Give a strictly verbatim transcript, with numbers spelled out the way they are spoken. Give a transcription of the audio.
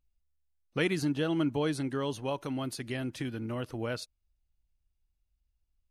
Ladies and gentlemen, boys and girls, welcome once again to the Northwest